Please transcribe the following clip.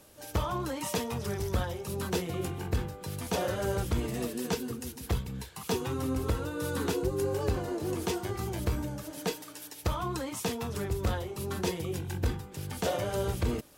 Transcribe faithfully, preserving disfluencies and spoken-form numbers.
All these things remind me of you. Ooh. All these things remind me of you.